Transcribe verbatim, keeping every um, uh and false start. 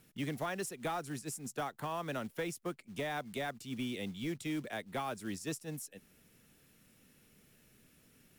You can find us at gods resistance dot com and on Facebook, Gab, Gab T V, and YouTube at God's Resistance.